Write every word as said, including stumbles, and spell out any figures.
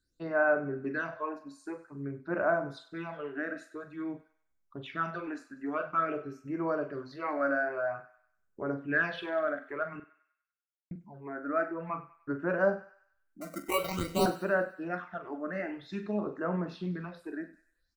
هي من البداية خالص من الصفر، من فرقة موسيقية من غير استوديو. ما كانش في عندهم الاستوديوهات بقى، ولا تسجيل ولا توزيع ولا ولا فلاشة ولا الكلام ده. هم دلوقتي هم بفرقة ممكن تقعد من بتاع الفرقة تلحن أغنية موسيقى وتلاقيهم ماشيين بنفس الريتم.